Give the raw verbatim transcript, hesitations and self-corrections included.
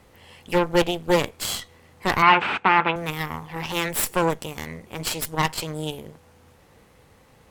your witty witch, her eyes spotting now, her hands full again, and she's watching you.